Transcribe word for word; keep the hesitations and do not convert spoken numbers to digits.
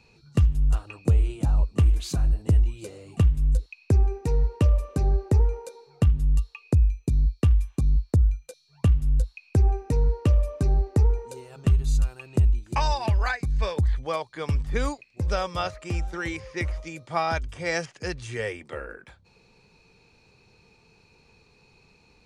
On her way out, made her sign an N D A. Yeah, I made her sign an N D A. All right, folks, welcome to the Muskie three sixty podcast, a Jaybird.